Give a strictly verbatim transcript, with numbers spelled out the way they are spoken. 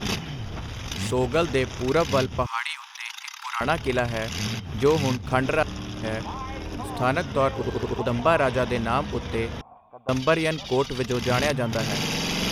ਸੋਗਲ ਦੇ ਪੂਰਬ ਵੱਲ ਪਹਾੜੀ ਉੱਤੇ ਇੱਕ ਪੁਰਾਣਾ ਕਿਲ੍ਹਾ ਹੈ, ਜੋ ਹੁਣ ਖੰਡਰ ਹੈ। ਸਥਾਨਕ ਤੌਰ ਉੱਤੇ ਕਦੰਬਾ ਰਾਜਾ ਦੇ ਨਾਮ ਉੱਤੇ ਕਦੰਬਰਯਨ ਕੋਟ ਵਜੋਂ ਜਾਣਿਆ ਜਾਂਦਾ ਹੈ।